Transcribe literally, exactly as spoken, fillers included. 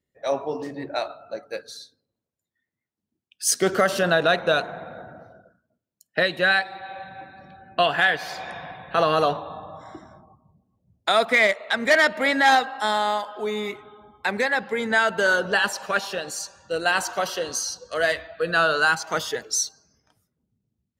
elbow leading up like this? It's a good question. I like that. Hey, Jack. Oh, Harris. Hello, hello. Okay, I'm gonna bring out uh we I'm gonna bring out the last questions. The last questions. All right, bring out the last questions.